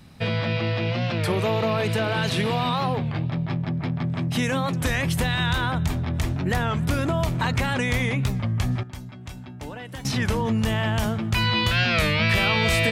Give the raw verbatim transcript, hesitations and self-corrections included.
轟いたラジオ拾ってきたランプの明かり俺たちどんな顔して